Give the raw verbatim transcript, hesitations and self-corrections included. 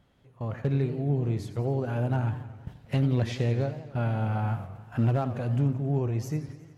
oo xilli ugu horeysay xuquuqda aadanaha in la sheego nidaamka adduunka ugu horeysay